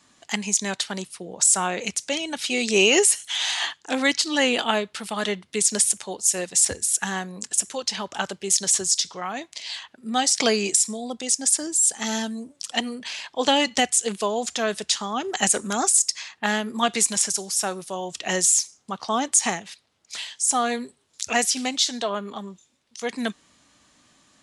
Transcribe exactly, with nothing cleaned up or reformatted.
and he's now twenty-four. So it's been a few years. Originally, I provided business support services, um, support to help other businesses to grow, mostly smaller businesses. Um, and although that's evolved over time, as it must, um, my business has also evolved as my clients have. So, as you mentioned, I'm, I'm written a